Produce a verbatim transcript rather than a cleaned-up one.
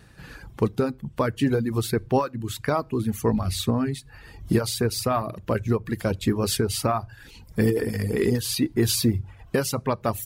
Portanto, a partir dali você pode buscar suas informações e acessar, a partir do aplicativo, acessar é, esse, esse, essa plataforma